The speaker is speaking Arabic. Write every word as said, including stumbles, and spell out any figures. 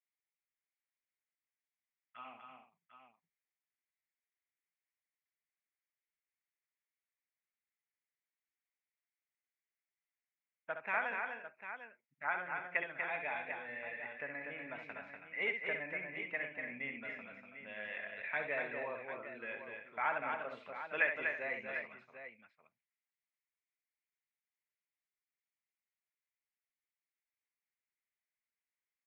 اه اه اه طب تعالى طب تعالى تعالى نتكلم حاجة عن التنانين مثلا. ايه التنانين دي كانت منين مثلا؟ آه، الحاجة اللي هو في ال- في عالم القصص طلعت ازاي مثلا؟